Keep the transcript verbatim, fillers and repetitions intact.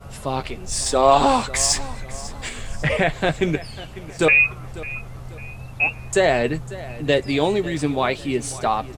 fucking sucks. And so said that the only reason why he has stopped